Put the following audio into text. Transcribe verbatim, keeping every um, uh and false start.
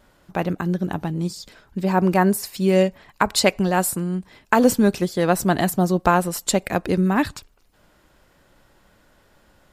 bei dem anderen aber nicht. Und wir haben ganz viel abchecken lassen, alles Mögliche, was man erstmal so Basis-Check-up eben macht.